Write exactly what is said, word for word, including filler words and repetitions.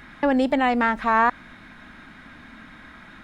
วันนี้เป็นอะไรมาคะ